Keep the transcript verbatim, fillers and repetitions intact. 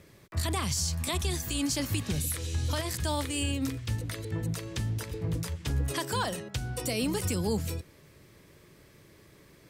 חדש, קרקר תין של פיטנס. הולך טוב עם... הכל. טעים בטירוף.